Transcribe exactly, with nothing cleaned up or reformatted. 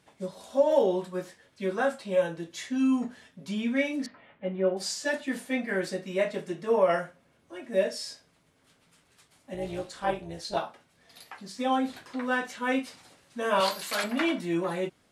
You'll hold with your left hand the two D-rings, and you'll set your fingers at the edge of the door like this, and then you'll tighten this up. You see how I pull that tight? Now, if I need to, I